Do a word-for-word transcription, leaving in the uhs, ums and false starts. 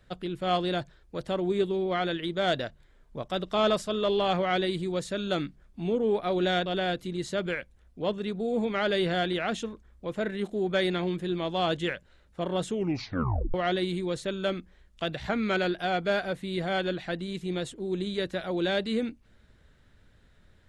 الفاضلة وترويضه على العبادة. وقد قال صلى الله عليه وسلم: مروا أولاد الصلاة لسبع واضربوهم عليها لعشر وفرقوا بينهم في المضاجع. فالرسول صلى الله عليه وسلم قد حمل الآباء في هذا الحديث مسؤولية أولادهم